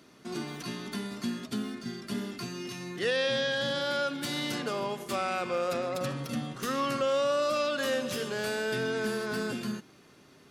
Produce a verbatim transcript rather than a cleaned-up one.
Yeah, mean old farmer, cruel old engineer.